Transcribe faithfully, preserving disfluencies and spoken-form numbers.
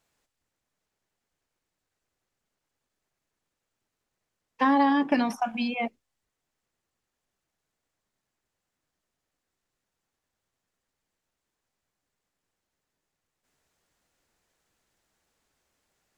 Caraca, não sabia.